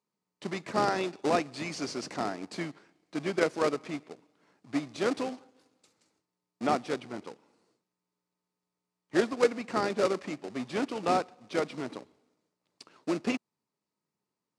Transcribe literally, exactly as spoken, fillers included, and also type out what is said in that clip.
to be kind like Jesus is kind, to, to do that for other people. Be gentle, not judgmental. Here's the way to be kind to other people. Be gentle, not judgmental. When people